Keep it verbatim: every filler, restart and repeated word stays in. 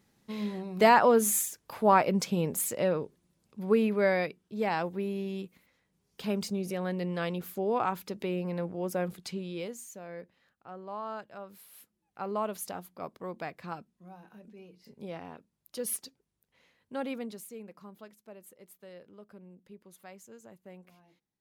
Mm. That was quite intense. It, we were, yeah, we came to New Zealand in ninety-four after being in a war zone for two years. So a lot of a lot of stuff got brought back up. Right, I bet. Yeah, just not even just seeing the conflicts, but it's it's the look on people's faces. I think. Right.